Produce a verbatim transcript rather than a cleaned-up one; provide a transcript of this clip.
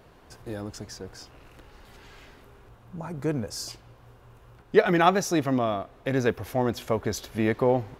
Yeah, it looks like six. My goodness. Yeah, I mean, obviously from a, it is a performance-focused vehicle.